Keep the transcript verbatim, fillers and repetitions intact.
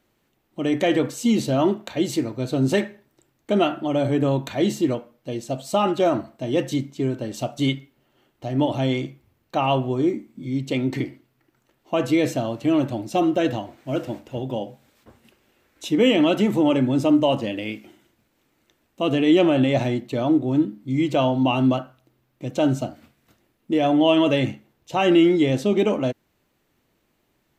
我哋繼續思想啟示錄嘅信息。今日我哋去到啟示錄第十三章第一節至到第十節，題目係教會與政權。開始嘅時候，請我哋同心低頭，我哋同禱告。慈悲仁愛天父，我哋滿心多謝你，多謝你，因為你係掌管宇宙萬物嘅真神，你又愛我哋，差遣耶穌基督嚟